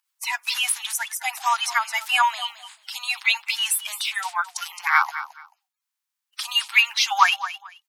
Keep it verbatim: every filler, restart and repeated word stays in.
to have peace and just like spend quality time with my family, can you bring peace into your workday now? Can you bring joy